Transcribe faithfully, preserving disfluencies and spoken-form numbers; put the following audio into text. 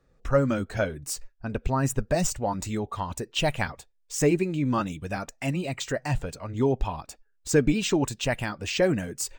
promo codes and applies the best one to your cart at checkout, saving you money without any extra effort on your part. So be sure to check out the show notes